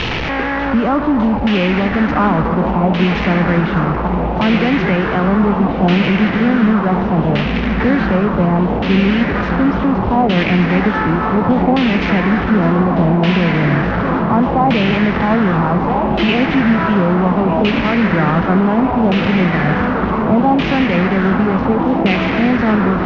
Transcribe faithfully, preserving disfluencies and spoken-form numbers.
The L G B T A welcomes all to the Fall Beach celebration. On Wednesday, Ellen will be shown in the Ian New Rec Center. Thursday, bands The Need, Spinsters Caller, and Legacy will perform at seven p m in the Bang Window Room. On Friday, in the Collier House, the L G B T A will host a party draw from nine p m to midnight. And on Sunday, there will be a Sacred Sex hands-on workshop